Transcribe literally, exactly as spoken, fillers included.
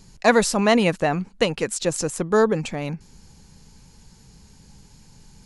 Ever so many of them think it's just a suburban train.